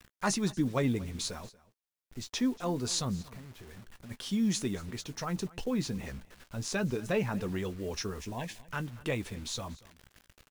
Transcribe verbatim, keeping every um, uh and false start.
As he was bewailing himself, his two elder sons came to him and accused the youngest of trying to poison him, and said that they had the real water of life, and gave him some.